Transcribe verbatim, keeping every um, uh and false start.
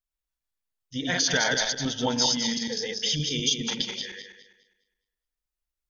The extract was once used as a pH indicator.